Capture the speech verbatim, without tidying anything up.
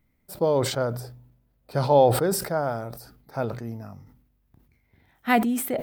باشد که حافظ کرد تلقینم. حدیث